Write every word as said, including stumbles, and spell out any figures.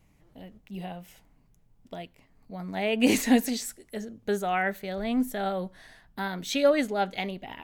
uh, you have like one leg. So it's just a bizarre feeling. So um, she always loved any bag.